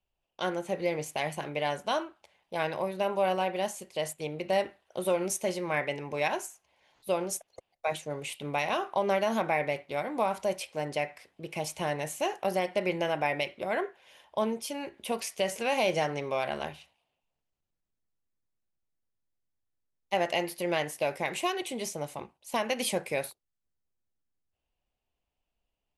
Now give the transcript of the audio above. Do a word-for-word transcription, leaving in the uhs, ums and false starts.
Anlatabilirim istersen birazdan. Yani o yüzden bu aralar biraz stresliyim. Bir de zorunlu stajım var benim bu yaz. Zorunlu staja başvurmuştum bayağı. Onlardan haber bekliyorum. Bu hafta açıklanacak birkaç tanesi. Özellikle birinden haber bekliyorum. Onun için çok stresli ve heyecanlıyım bu aralar. Evet, endüstri mühendisliği okuyorum. Şu an üçüncü sınıfım. Sen de diş okuyorsun.